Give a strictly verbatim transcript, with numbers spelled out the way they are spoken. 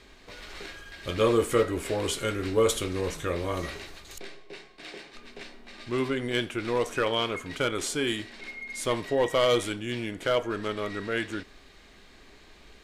Another federal force entered western North Carolina. Moving into North Carolina from Tennessee, some four thousand Union cavalrymen under Major